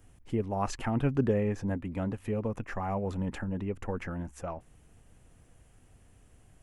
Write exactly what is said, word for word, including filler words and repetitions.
He had lost count of the days and had begun to feel that the trial was an eternity of torture in itself.